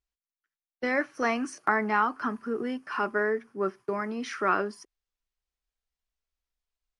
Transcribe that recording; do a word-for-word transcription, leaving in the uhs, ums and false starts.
Their flanks are now completely covered with thorny shrubs.